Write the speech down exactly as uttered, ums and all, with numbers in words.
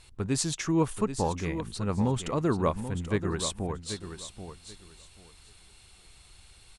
But this is true of football games and of most other rough and vigorous sports.